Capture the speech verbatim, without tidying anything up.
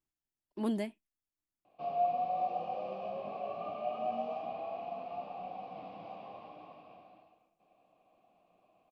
뭔데?